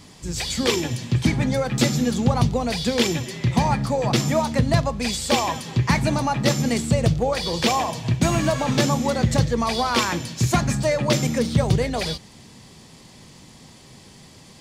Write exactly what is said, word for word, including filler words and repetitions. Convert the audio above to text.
It's true. Keeping your attention is what I'm gonna do. Hardcore, yo, I can never be soft. Ask them about my depth and they say the boy goes off. Building up momentum with a touch of my rhyme. Suckers stay away because yo, they know the